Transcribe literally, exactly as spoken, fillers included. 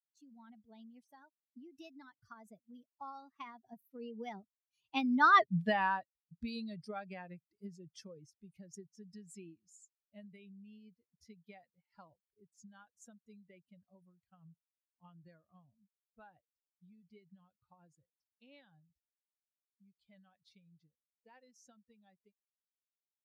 you want to blame yourself? You did not cause it. We all have a free will. And not that being a drug addict is a choice, because it's a disease and they need to get help. It's not something they can overcome on their own. But you did not cause it, and you cannot change it. That is something I think